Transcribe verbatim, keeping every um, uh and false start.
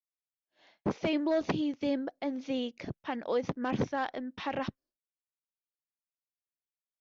Theimlodd hi ddim yn ddig pan oedd Martha yn parablu